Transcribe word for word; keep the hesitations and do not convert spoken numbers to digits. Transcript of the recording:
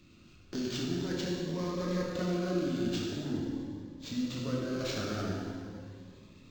Ekibuga ky'eggwanga lya Tanzania ekikulu kiyitibwa Dar es Salaam.